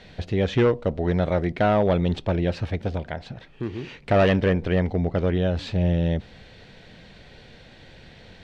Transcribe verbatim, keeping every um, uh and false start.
Investigació que puguin erradicar o almenys pal·liar els efectes del càncer. Uh-huh. Cada any traiem convocatòries eh,